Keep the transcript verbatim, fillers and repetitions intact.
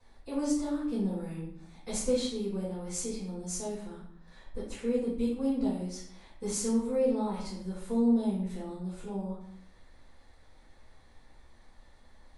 It was dark in the room, especially where they were sitting on the sofa, but through the big windows the silvery light of the full moon fell on the floor.